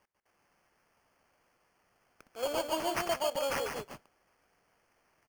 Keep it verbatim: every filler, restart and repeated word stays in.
Мы не будем с тобой дружить.